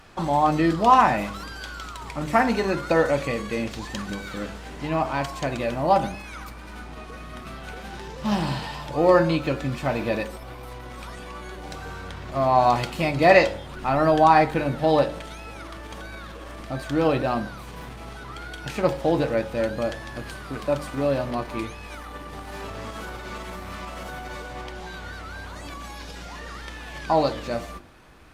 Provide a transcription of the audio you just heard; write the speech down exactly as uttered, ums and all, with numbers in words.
Come on, dude, why? I'm trying to get a third. Okay, Danish is gonna go for it. You know what? I have to try to get an eleven. Or Nico can try to get it. Oh, I can't get it. I don't know why I couldn't pull it. That's really dumb. I should have pulled it right there, but that's, that's really unlucky. I'll let Jeff